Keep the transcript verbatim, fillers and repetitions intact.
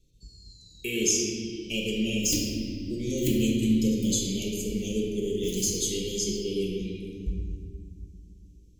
Es, además, un movimiento internacional formado por organizaciones de todo el mundo.